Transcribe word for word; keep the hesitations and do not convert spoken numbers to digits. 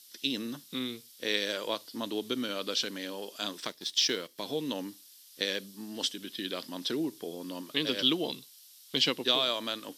in mm. eh, och att man då bemödar sig med att äh, faktiskt köpa honom eh, måste ju betyda att man tror på honom. Det är inte ett eh, lån. Men köpa på. Ja, ja, men och